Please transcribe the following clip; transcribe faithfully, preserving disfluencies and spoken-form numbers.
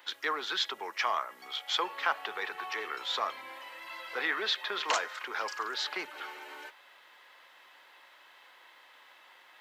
irresistible charms so captivated the jailer's son that he risked his life to help her escape.